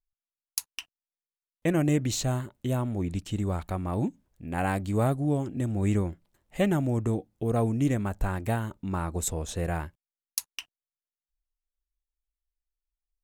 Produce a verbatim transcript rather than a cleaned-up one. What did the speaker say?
Ĩno nĩ mbica ya mũithikiri wa Kamau na rangi waguo nĩ mũirũ. Hena mũndũ ũraunire matanga ma gũcocera.